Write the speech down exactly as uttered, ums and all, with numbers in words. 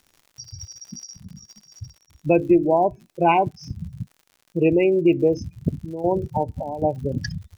But the Wharf Rats remain the best known of all of them.